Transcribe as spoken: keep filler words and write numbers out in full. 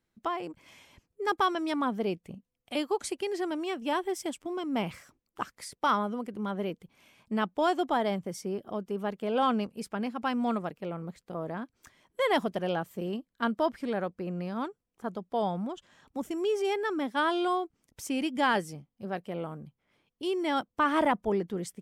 πάει να πάμε μια Μαδρίτη. Εγώ ξεκίνησα με μια διάθεση, ας πούμε, μεχ. Εντάξει, πάμε να δούμε και τη Μαδρίτη. Να πω εδώ παρένθεση ότι η Βαρκελόνη, η Ισπανία είχα πάει μόνο Βαρκελόνη μέχρι τώρα. Δεν έχω τρελαθεί. Unpopular opinion, θα το πω όμως. Μου θυμίζει ένα μεγάλο ψηρή γκάζι η Βαρκελόνη. Είναι πάρα πολύ τουριστική